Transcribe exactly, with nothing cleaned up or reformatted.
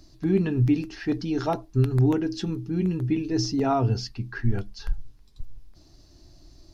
Bühnenbild für Die Ratten wurde zum Bühnenbild des Jahres gekürt.